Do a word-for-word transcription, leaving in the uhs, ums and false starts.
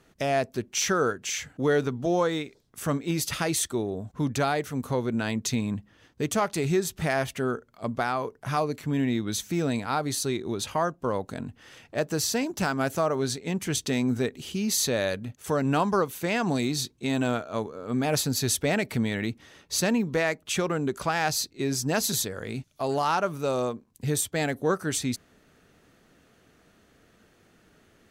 at the church where the boy from East High School who died from COVID nineteen, they talked to his pastor about how the community was feeling. Obviously, it was heartbroken. At the same time, I thought it was interesting that he said for a number of families in a, a, a Madison's Hispanic community, sending back children to class is necessary. A lot of the Hispanic workers he